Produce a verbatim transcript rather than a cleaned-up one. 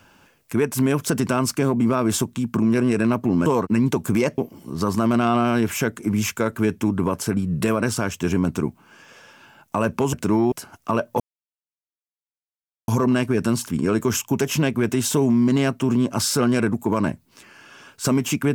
Květ zmijovce titánského bývá vysoký průměrně jeden celá pět metru. Není to květ, zaznamenána je však i výška květu dva celá devadesát čtyři metru. Ale pozor, ale ohromné květenství, jelikož skutečné květy jsou miniaturní a silně redukované. Samičí květ